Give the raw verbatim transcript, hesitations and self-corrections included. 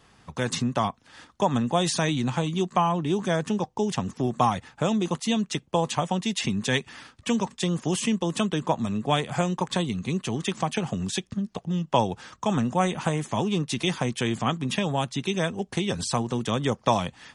嘅踐踏。郭文貴誓言係要爆料嘅中國高層腐敗。響美國之音直播採訪之前夕，中國政府宣布針對郭文貴向國際刑警組織發出紅色公報。郭文貴係否認自己係罪犯，並且話自己嘅屋企人受到咗虐待。